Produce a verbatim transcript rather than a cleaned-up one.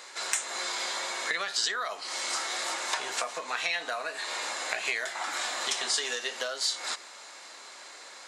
pretty much zero. And if I put my hand on it right here, you can see that it does